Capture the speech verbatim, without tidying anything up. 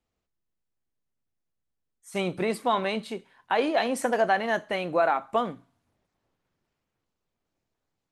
Sim, principalmente. Aí, aí em Santa Catarina tem Guarapã.